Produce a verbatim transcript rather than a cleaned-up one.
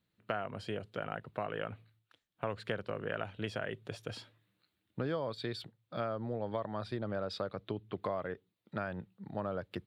pääomasijoittajana aika paljon. Haluatko kertoa vielä lisää itsestäsi? No joo, siis äh, mulla on varmaan siinä mielessä aika tuttu kaari näin monellekin